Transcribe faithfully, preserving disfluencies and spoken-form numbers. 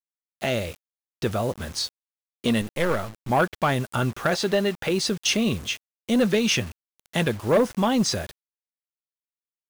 A. Developments. In an era marked by an unprecedented pace of change, innovation, and a growth mindset,